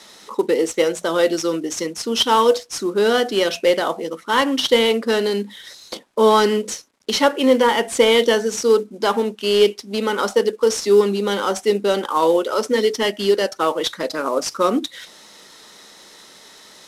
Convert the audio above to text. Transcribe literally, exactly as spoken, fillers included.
Gruppe ist, wer uns da heute so ein bisschen zuschaut, zuhört, die ja später auch ihre Fragen stellen können. Und ich habe Ihnen da erzählt, dass es so darum geht, wie man aus der Depression, wie man aus dem Burnout, aus einer Lethargie oder Traurigkeit herauskommt.